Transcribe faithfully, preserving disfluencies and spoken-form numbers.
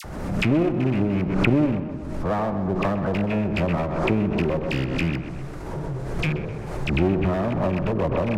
from the contamination of impurity. Jiham Antagatan